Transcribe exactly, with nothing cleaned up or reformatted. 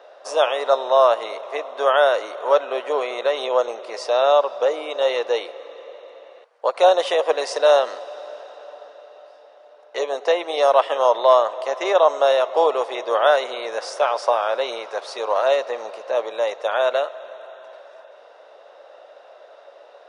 يفزع إلى الله في الدعاء واللجوء إليه والانكسار بين يديه. وكان شيخ الإسلام ابن تيمية رحمه الله كثيرا ما يقول في دعائه إذا استعصى عليه تفسير آية من كتاب الله تعالى: